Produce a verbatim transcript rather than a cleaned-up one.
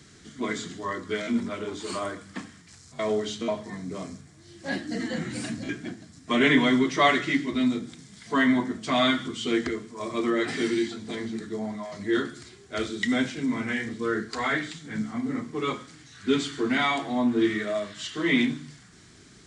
places where I've been, and that is that I, I always stop when I'm done. But anyway, we'll try to keep within the framework of time for sake of uh, other activities and things that are going on here. As is mentioned, my name is Larry Price, and I'm going to put up this for now on the uh, screen.